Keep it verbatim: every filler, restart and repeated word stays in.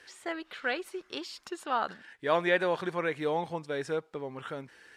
So wie crazy ist das, Mann? Ja, und jeder, der ein bisschen von der Region kommt, weiss etwa, wo wir können